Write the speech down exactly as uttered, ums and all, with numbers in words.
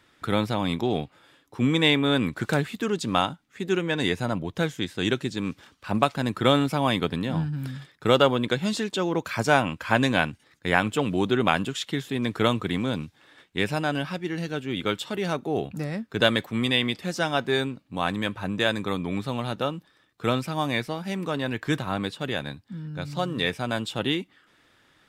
그런 상황이고 국민의힘은 그 칼 휘두르지 마. 휘두르면 예산안 못할 수 있어. 이렇게 지금 반박하는 그런 상황이거든요. 음흠. 그러다 보니까 현실적으로 가장 가능한 양쪽 모두를 만족시킬 수 있는 그런 그림은 예산안을 합의를 해가지고 이걸 처리하고 네. 그다음에 국민의힘이 퇴장하든 뭐 아니면 반대하는 그런 농성을 하던 그런 상황에서 해임 건의안을 그 다음에 처리하는 음. 그러니까 선 예산안 처리